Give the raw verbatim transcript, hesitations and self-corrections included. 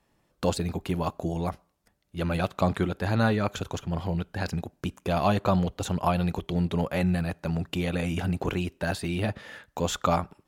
tosi niin kuin kiva kuulla. Ja mä jatkan kyllä tehdä nämä jaksot, koska mä oon halunnut tehdä se niin kuin pitkää aikaa, mutta se on aina niin kuin tuntunut ennen, että mun kieli ei ihan niin kuin riittää siihen, koska